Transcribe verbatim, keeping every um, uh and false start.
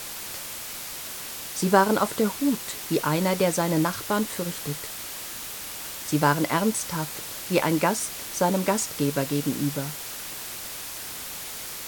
Sie waren auf der Hut, wie einer, der seine Nachbarn fürchtet. Sie waren ernsthaft, wie ein Gast seinem Gastgeber gegenüber.